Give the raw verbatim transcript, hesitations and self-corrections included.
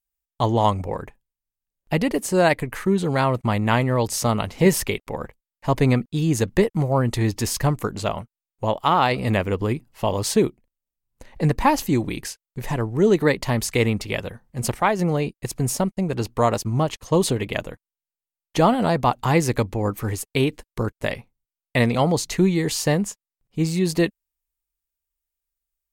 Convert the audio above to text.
a longboard. I did it so that I could cruise around with my nine-year-old son on his skateboard, helping him ease a bit more into his discomfort zone, while I, inevitably, follow suit. In the past few weeks, we've had a really great time skating together, and surprisingly, it's been something that has brought us much closer together. John and I bought Isaac a board for his eighth birthday, and in the almost two years since, he's used it